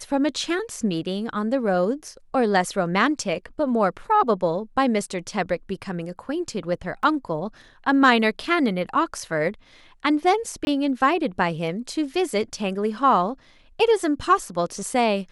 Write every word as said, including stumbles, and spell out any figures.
from a chance meeting on the roads, or less romantic but more probable by Mister Tebrick becoming acquainted with her uncle, a minor canon at Oxford, and thence being invited by him to visit Tangley Hall, it is impossible to say.